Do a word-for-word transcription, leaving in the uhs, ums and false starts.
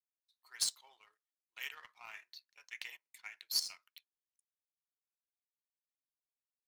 Chris Kohler later opined that the game kind of sucked.